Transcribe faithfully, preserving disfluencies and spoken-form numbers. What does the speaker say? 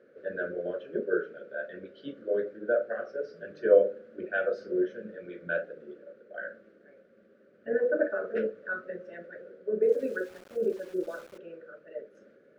and then we'll launch a new version of that. And we keep going through that process until we have a solution and we've met the need of the buyer. Right. And then from a confidence, confidence standpoint, we're basically retention because we want to gain confidence